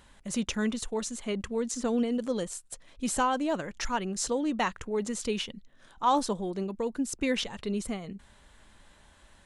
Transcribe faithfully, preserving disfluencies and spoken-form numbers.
As he turned his horse's head towards his own end of the lists, he saw the other trotting slowly back towards his station, also holding a broken spear shaft in his hand.